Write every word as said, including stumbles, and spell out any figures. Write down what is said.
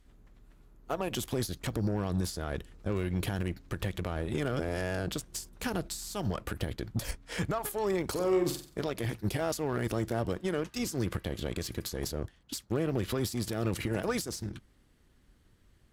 I might just place a couple more on this side. That way we can kind of be protected by, you know, eh, just kind of somewhat protected. Not fully enclosed in like a heckin' castle or anything like that, but, you know, decently protected, I guess you could say. So just randomly place these down over here. At least that's